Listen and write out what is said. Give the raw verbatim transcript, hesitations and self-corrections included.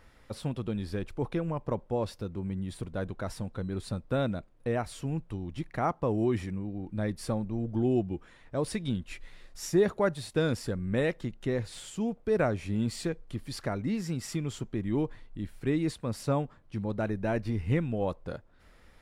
Assunto, Donizete, porque uma proposta do ministro da Educação, Camilo Santana, é assunto de capa hoje no, na edição do O Globo. É o seguinte: cerco à distância, M E C quer superagência que fiscalize ensino superior e freie expansão de modalidade remota.